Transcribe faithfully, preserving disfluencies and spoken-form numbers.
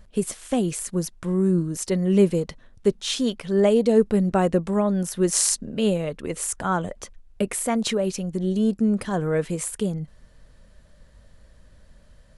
His face was bruised and livid. The cheek laid open by the bronze was smeared with scarlet, accentuating the leaden colour of his skin.